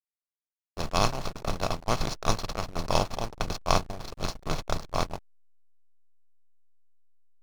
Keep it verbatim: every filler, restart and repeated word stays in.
Der Bahnhof ist an der am häufigsten anzutreffenden Bauform eines Bahnhofs im Westdurchgangsbahnhof.